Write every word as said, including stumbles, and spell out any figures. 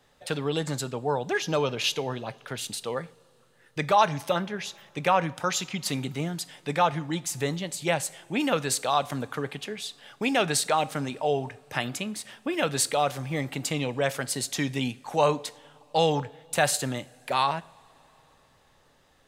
to the religions of the world, there's no other story like the Christian story. The God who thunders, the God who persecutes and condemns, the God who wreaks vengeance. Yes, we know this God from the caricatures. We know this God from the old paintings. We know this God from hearing continual references to the, quote, Old Testament God.